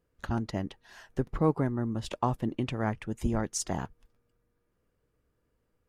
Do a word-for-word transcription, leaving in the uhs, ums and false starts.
content, the programmer must often interact with the art staff.